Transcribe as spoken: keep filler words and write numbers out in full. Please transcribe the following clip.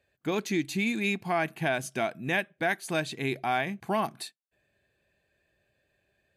Go to tuepodcast.net backslash AI prompt.